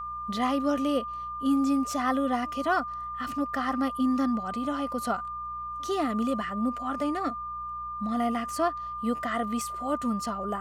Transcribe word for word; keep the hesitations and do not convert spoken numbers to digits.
ड्राइभरले इन्जिन चालु राखेर आफ्नो कारमा इन्धन भरिरहेको छ। के हामीले भाग्नु पर्दैन? मलाई लाग्छ यो कार विस्फोट हुन्छ होला।